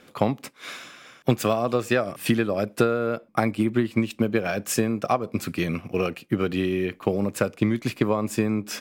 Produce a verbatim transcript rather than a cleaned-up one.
kommt. Und zwar, dass ja viele Leute angeblich nicht mehr bereit sind, arbeiten zu gehen oder über die Corona-Zeit gemütlich geworden sind,